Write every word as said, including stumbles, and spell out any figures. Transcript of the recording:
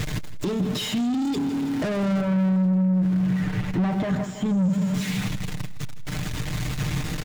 Et puis, euh, la carte SIM.